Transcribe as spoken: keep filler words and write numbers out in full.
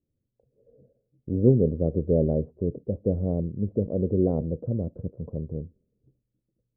Somit war gewährleistet, dass der Hahn nicht auf eine geladene Kammer treffen konnte.